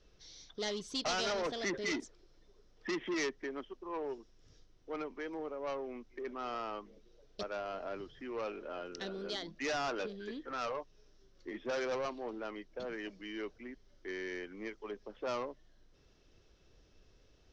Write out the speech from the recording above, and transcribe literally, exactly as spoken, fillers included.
la visita ah, que no, vamos a hacer sí, la experiencia. Sí, sí, sí este, nosotros, bueno, hemos grabado un tema para alusivo al, al, al mundial, al, mundial, al uh-huh. seleccionado, y ya grabamos la mitad de un videoclip eh, el miércoles pasado.